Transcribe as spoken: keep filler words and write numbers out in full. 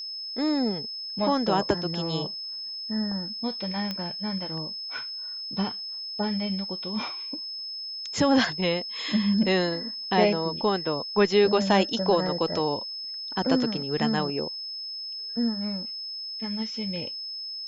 うん。今度会っもっと、た時に、あの、うん、もっとなんか、なんだろう、ば、晩年のことを そうだね。うん。あの、ぜひ今度、55歳以降の占ってもらいたい。ことを会った時にうん、うん、占うよ。うん、うん。楽しみ。